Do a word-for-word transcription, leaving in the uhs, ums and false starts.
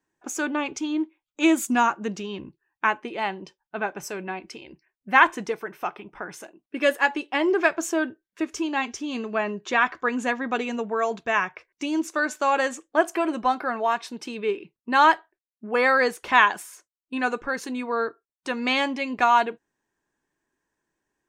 Episode nineteen is not the Dean at the end of episode nineteen. That's a different fucking person. Because at the end of episode fifteen nineteen, when Jack brings everybody in the world back, Dean's first thought is, let's go to the bunker and watch some T V. Not, where is Cass? You know, the person you were demanding God